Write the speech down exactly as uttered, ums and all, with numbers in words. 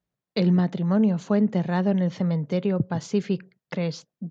El matrimonio fue enterrado en el cementerio Pacific Crest